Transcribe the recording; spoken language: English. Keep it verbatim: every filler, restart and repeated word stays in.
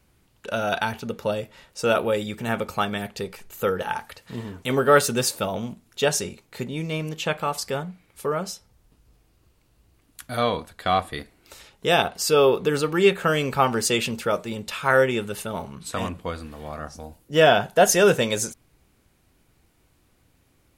uh, act of the play, so that way you can have a climactic third act. Mm-hmm. In regards to this film, Jesse, could you name the Chekhov's gun for us? Oh, the coffee. Yeah, so there's a reoccurring conversation throughout the entirety of the film. Someone and, poisoned the water hole. Yeah, that's the other thing is